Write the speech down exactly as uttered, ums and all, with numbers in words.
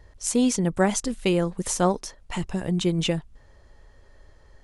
Season a breast of veal with salt, pepper and ginger.